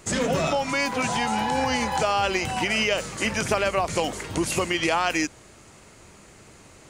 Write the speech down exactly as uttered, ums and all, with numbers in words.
Um momento de muita alegria e de celebração para os familiares.